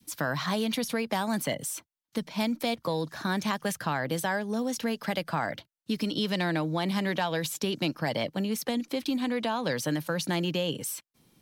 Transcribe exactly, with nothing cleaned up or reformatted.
for high interest rate balances. The PenFed Gold contactless card is our lowest rate credit card. You can even earn a one hundred dollars statement credit when you spend fifteen hundred dollars in the first ninety days.